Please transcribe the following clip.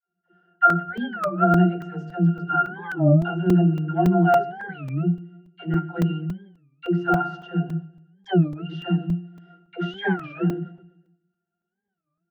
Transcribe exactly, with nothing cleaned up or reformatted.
A pre-corona existence was not normal, other than we normalized greed, inequity, exhaustion, depletion, extraction,